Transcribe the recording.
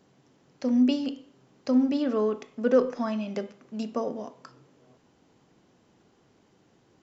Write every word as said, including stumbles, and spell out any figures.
Thong Bee Thong Bee Road Bedok Point and Depot Walk